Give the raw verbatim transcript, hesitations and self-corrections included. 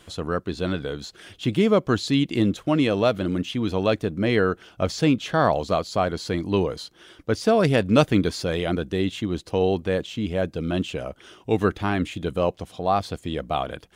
of Representatives. She gave up her seat in twenty eleven when she was elected mayor of Saint Charles outside of Saint Louis. But Sally had nothing to say on the day she was told that she had dementia. Over time, she developed a philosophy about it.